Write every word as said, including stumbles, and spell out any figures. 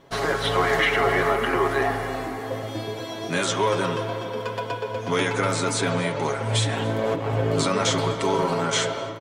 Слідство, якщо гинуть люди. Не згоден, бо якраз за це ми і боремося. За нашу культуру, наш